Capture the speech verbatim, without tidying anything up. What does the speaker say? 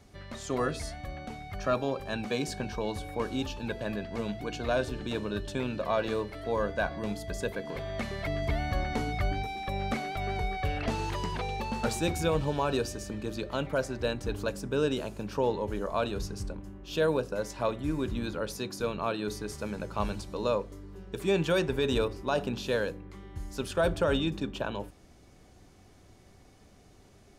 source, treble, and bass controls for each independent room, which allows you to be able to tune the audio for that room specifically. Our six-zone home audio system gives you unprecedented flexibility and control over your audio system. Share with us how you would use our six-zone audio system in the comments below. If you enjoyed the video, like and share it. Subscribe to our YouTube channel.